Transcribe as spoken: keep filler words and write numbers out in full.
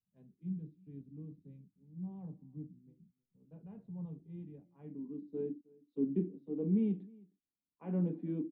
and industry is losing a lot of good meat. So that, that's one of the area I do research. So dip, so the meat, I don't know if you